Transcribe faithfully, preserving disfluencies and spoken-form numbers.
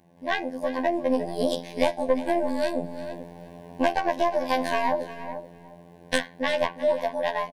นั่นคือคนทำให้มึงเป็นอย่างนี้และกูเป็นเพื่อนมึงไม่ต้องมาแก้ตัวแทนเขาอ่ะนายอยากพูดจะพูดอะไร